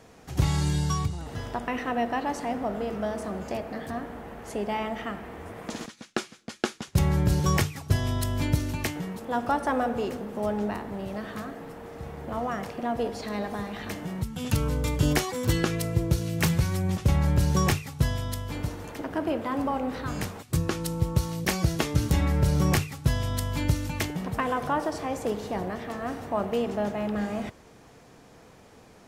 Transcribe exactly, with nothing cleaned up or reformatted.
ต่อไปค่ะเบลก็จะใช้หัวบีบเบอร์สองสิบเจ็ดนะคะสีแดงค่ะเราก็จะมาบีบวนแบบนี้นะคะระหว่างที่เราบีบชายระบายค่ะแล้วก็บีบด้านบนค่ะต่อไปเราก็จะใช้สีเขียวนะคะหัวบีบเบอร์ใบไม้